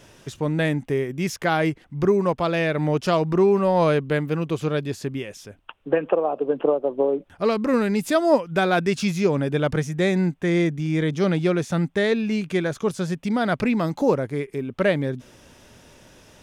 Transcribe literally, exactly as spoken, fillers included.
Rispondente di Sky, Bruno Palermo. Ciao Bruno e benvenuto su Radio S B S. Ben trovato, ben trovato a voi. Allora Bruno, iniziamo dalla decisione della Presidente di Regione Jole Santelli che la scorsa settimana, prima ancora che il Premier